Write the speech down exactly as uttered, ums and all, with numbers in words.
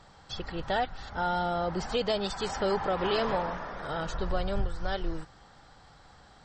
Секретарь быстрее донести свою проблему, чтобы о нем узнали.